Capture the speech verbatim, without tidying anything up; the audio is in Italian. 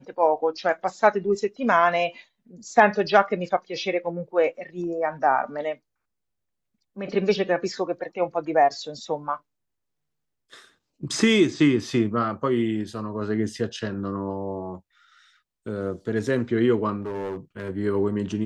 poco, cioè passate due settimane sento già che mi fa piacere comunque riandarmene, mentre invece capisco che per te è un po' diverso, insomma. Sì, sì, sì, ma poi sono cose che si accendono. Eh, per esempio, io quando eh, vivevo con i miei genitori